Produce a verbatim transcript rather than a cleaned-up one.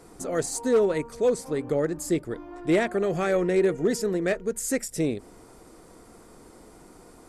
are still a closely guarded secret. The Akron, Ohio native recently met with six teams.